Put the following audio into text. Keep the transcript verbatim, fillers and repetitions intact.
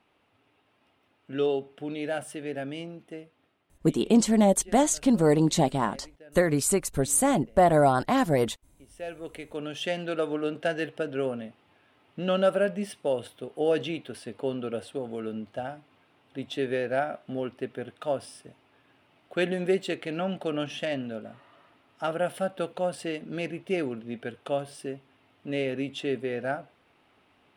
lo punirà severamente. With the Internet's best converting checkout, thirty-six percent better on average. Il servo che, conoscendo la volontà del padrone, non avrà disposto o agito secondo la sua volontà, riceverà molte percosse. Quello invece che, non conoscendola, avrà fatto cose meritevoli di percosse, ne riceverà